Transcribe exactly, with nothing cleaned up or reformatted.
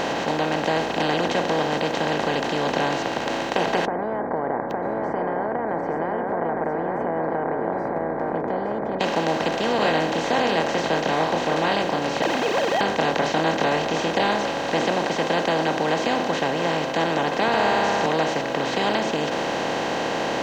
fundamental en la lucha por los derechos del colectivo trans. Estefanía Cora, senadora nacional por la provincia de Entre Ríos. Esta ley tiene como objetivo garantizar el acceso al trabajo formal en condiciones para personas travestis y trans. Pensemos que se trata de una población cuyas vidas están marcadas por las exclusiones y